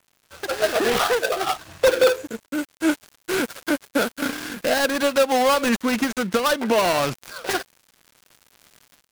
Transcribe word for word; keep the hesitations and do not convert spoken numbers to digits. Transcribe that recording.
Added a number one this week is the Time Boss.